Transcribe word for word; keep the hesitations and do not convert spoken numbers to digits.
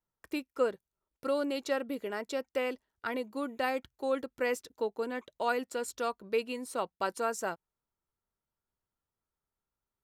क्तिक कर, pro nature भिकणांचें तेल आनी good diet cold pressed coconut oil चो स्टॉक बेगीन सोंपपाचो आसा.